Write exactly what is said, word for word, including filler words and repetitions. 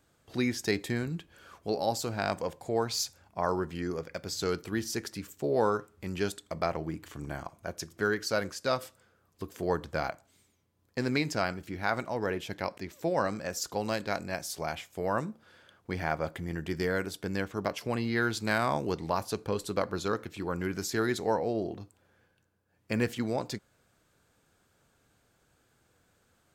Please stay tuned. We'll also have, of course, our review of episode three sixty-four in just about a week from now. That's very exciting stuff. Look forward to that. In the meantime, if you haven't already, check out the forum at skullknight.net slash forum. We have a community there that's been there for about twenty years now, with lots of posts about Berserk if you are new to the series or old. And if you want to